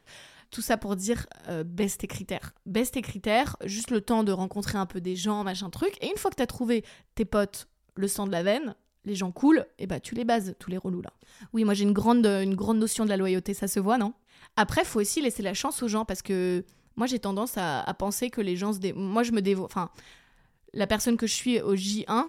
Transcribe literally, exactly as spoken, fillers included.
Tout ça pour dire, euh, baisse tes critères. Baisse tes critères, juste le temps de rencontrer un peu des gens, machin truc. Et une fois que t'as trouvé tes potes, le sang de la veine, les gens cool, et bah tu les bases, tous les relous là. Oui, moi j'ai une grande, une grande notion de la loyauté, ça se voit, non ? Après, faut aussi laisser la chance aux gens, parce que moi j'ai tendance à, à penser que les gens se... Dé... Moi je me dévoue... Enfin, la personne que je suis au J un,